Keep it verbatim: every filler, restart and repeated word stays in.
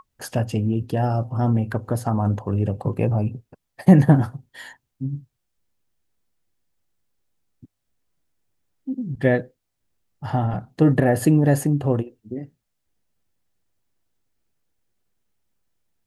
Extra चाहिए क्या? आप हाँ मेकअप का सामान थोड़ी रखोगे भाई। है ना? ड्रे हाँ तो ड्रेसिंग व्रेसिंग थोड़ी है।